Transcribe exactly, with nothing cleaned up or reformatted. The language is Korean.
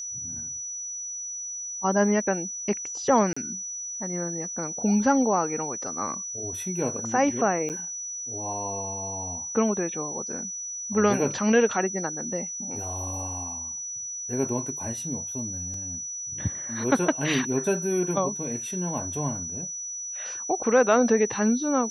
아, 나는 약간 액션 아니면 약간 공상과학 이런 거 있잖아. 오, 신기하다. 막 이- 여- 사이파이 와, 그런 거 되게 좋아하거든. 아, 물론 내가, 장르를 가리진 않는데. 어. 야, 내가 너한테 관심이 없었네. 여자, 아니, 여자들은 어, 보통 액션 영화 안 좋아하는데? 어, 그래. 나는 되게 단순하고